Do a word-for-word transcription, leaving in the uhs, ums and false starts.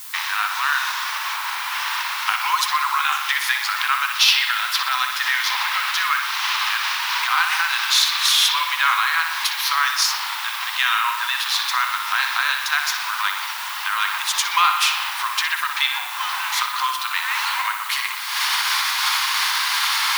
And I've learned, I've always wanted to run out and do things. I mean, I'm an achiever. That's what I like to do. So I'm going to go do it. And God had to just slow me down. I had two signs, and again, I don't have the interest of time, but I, I had texts that were like, they're like, it's too much from two different people so close to me. I'm like, okay.